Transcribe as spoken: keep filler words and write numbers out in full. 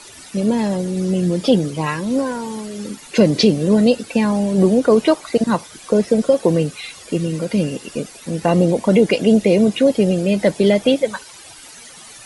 Nếu mà mình muốn chỉnh dáng, ơ, chuẩn chỉnh luôn ấy, theo đúng cấu trúc sinh học cơ xương khớp của mình thì mình có thể và mình cũng có điều kiện kinh tế một chút thì mình nên tập Pilates em ạ.